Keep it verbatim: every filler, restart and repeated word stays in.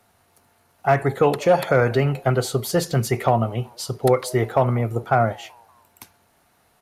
Agriculture, herding and a subsistence economy supports the economy of the parish.